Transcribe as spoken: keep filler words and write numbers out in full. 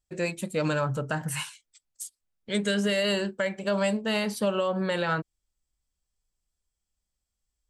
te he dicho que yo me levanto tarde. Entonces, prácticamente solo me levanto